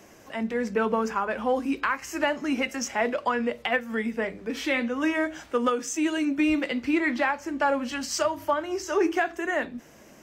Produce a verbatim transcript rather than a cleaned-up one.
enters Bilbo's hobbit hole, he accidentally hits his head on everything. The chandelier, the low ceiling beam, and Peter Jackson thought it was just so funny, so he kept it in.